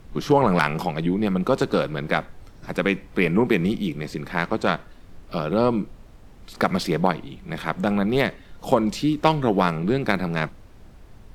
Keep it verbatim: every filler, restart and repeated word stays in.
ช่วงหลังๆของอายุเนี่ยมันก็จะเกิดเหมือนกับอาจจะไปเปลี่ยนนู่นเปลี่ยนนี้อีกในสินค้าก็จะ เอ่อ เริ่มกลับมาเสียบ่อยอีกนะครับดังนั้นเนี่ยคนที่ต้องระวังเรื่องการทำงาน